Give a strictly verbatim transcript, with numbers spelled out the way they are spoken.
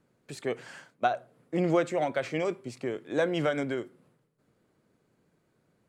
puisque bah, une voiture en cache une autre, puisque la Mivano deux